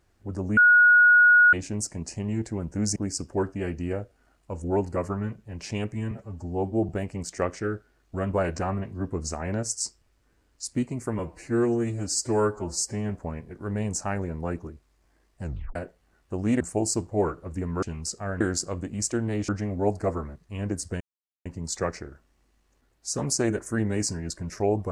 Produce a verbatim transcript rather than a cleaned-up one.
Would the leaders of nations continue to enthusiastically support the idea of world government and champion a global banking structure run by a dominant group of Zionists? Speaking from a purely historical standpoint, it remains highly unlikely, and that the leaders in full support of the emergence are leaders of the Eastern nation urging world government and its banking structure. Some say that Freemasonry is controlled by